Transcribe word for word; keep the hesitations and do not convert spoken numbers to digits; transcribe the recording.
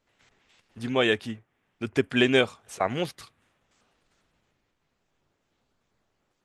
Dis-moi, Yaki, notre tape laner, c'est un monstre.